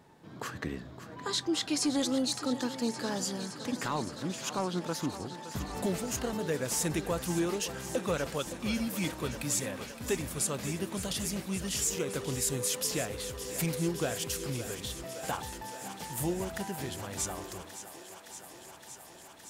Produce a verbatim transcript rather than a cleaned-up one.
O que foi, querido? Acho que me esqueci das linhas de contacto em casa. Tem calma, vamos buscá-las no próximo voo. Com voos para a Madeira a sessenta e quatro euros, agora pode ir e vir quando quiser. Tarifa só de ida com taxas incluídas, sujeita a condições especiais. vinte mil lugares disponíveis. TAP. Voa cada vez mais alto.